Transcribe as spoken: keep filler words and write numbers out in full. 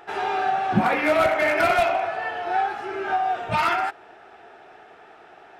भाइयों और बहनों,